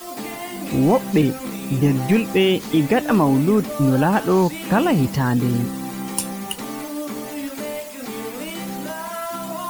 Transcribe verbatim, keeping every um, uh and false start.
woɓɓe nder julɓe e gaɗa mawlud nulaaɗo kala hitaande.